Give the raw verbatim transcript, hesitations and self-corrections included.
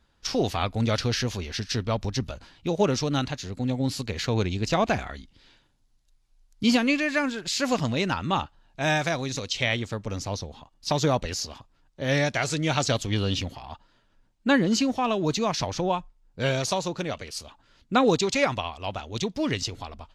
处罚公交车师傅也是治标不治本，又或者说呢，他只是公交公司给社会的一个交代而已。你想，你这让师傅很为难嘛？哎，反正我跟你说，钱一分不能少收哈，少收要背时哈。哎，但是你还是要注意人性化啊。那人性化了，我就要少收啊。呃，少收肯定要背时啊。那我就这样吧，老板，我就不人性化了吧？